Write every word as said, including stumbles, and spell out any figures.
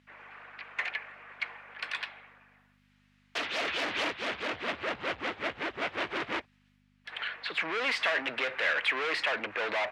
So it's really starting to get there. It's really starting to build up.